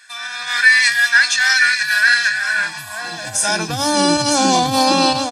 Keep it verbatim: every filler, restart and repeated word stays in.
سردار